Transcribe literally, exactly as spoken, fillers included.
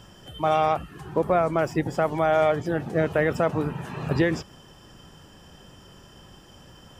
మన గొప్ప మన CP shop, tiger shop, gents